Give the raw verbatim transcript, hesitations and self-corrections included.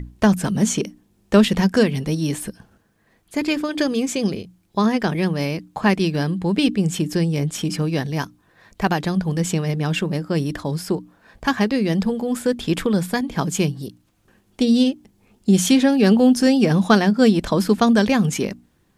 到怎么写都是他个人的意思。在这封证明信里，王海港认为快递员不必摒弃尊严祈求原谅，他把张彤的行为描述为恶意投诉，他还对圆通公司提出了三条建议。第一，以牺牲员工尊严换来恶意投诉方的谅解，